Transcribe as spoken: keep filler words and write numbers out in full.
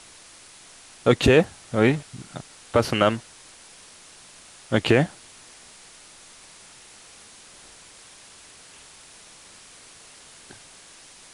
Ok, oui, pas son âme. Ok,